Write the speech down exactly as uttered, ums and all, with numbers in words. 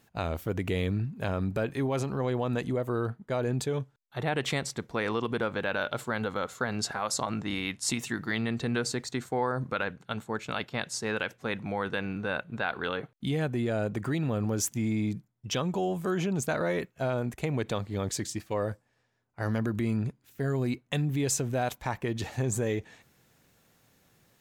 uh, for the game, um, but it wasn't really one that you ever got into? I'd had a chance to play a little bit of it at a, a friend of a friend's house on the see-through green Nintendo sixty-four, but I unfortunately I can't say that I've played more than that, that really. Yeah, the uh, the green one was the jungle version, is that right? Uh, it came with Donkey Kong sixty-four. I remember being fairly envious of that package as a